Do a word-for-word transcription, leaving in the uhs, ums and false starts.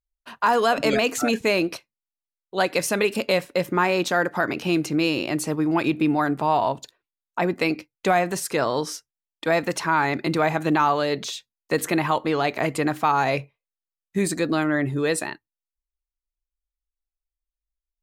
I love it. Yeah. Makes me think, like, if somebody, if if my H R department came to me and said, we want you to be more involved, I would think, do I have the skills? Do I have the time? And do I have the knowledge that's going to help me, like, identify who's a good learner and who isn't?